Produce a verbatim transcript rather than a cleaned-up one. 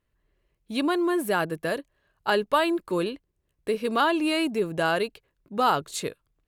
یِمن منٛز زیادٕ تر الپائن کُلۍ تہٕ ہمالیائی دیودارٕکۍ باغ چھِ۔